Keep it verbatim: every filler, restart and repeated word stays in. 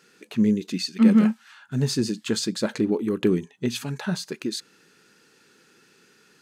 communities together. Mm-hmm. And this is just exactly what you're doing. It's fantastic. It's